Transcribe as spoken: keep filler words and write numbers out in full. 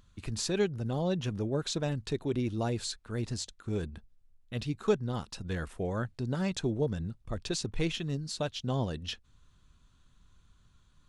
He considered the knowledge of the works of antiquity life's greatest good, and he could not, therefore, deny to woman participation in such knowledge.